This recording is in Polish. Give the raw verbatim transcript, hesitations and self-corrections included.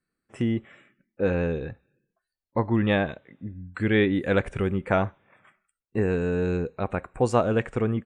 Yy, ogólnie gry i elektronika. Yy, a tak poza elektroniką